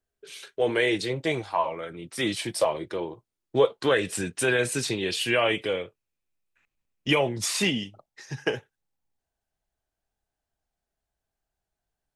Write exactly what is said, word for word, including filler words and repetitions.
我们已经定好了，你自己去找一个位位置，这件事情也需要一个勇气。